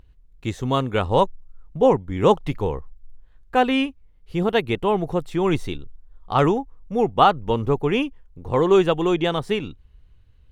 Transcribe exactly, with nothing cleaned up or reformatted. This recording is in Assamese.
কিছুমান গ্ৰাহক বৰ বিৰক্তিকৰ। কালি সিহঁতে গে'টৰ মুখত চিঞৰিছিল আৰু মোৰ বাট বন্ধ কৰি ঘৰলৈ যাবলৈ দিয়া নাছিল।